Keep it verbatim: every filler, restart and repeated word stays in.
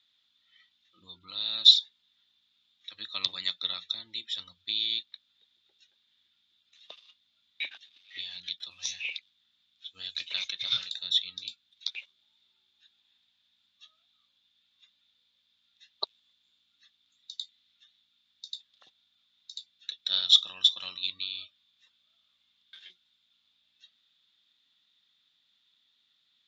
dua belas. Tapi kalau banyak gerakan dia bisa ngepick. Ya gitu lah ya. Supaya kita kita balik ke sini. Kita scroll scroll gini.